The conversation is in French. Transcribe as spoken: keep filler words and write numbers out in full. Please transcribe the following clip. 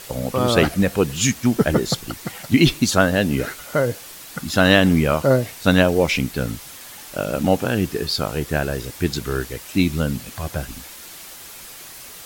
Toronto, ah, ça ne tenait pas du tout à l'esprit. Lui, il s'en allait à New York. Ouais. Il s'en allait à New York. Ouais. Il s'en allait à Washington. Euh, mon père était, ça aurait été à l'aise à Pittsburgh, à Cleveland, mais pas à Paris.